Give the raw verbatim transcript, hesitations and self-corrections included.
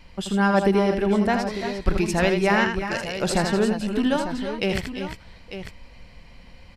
Pues una batería de preguntas, porque Isabel ya, o sea, solo el título... Eh,